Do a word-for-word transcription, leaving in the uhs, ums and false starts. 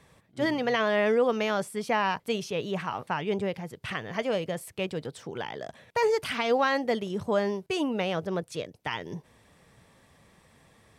就是你们两个人如果没有私下自己协议好，法院就会开始判了，他就有一个 schedule 就出来了。但是台湾的离婚并没有这么简单。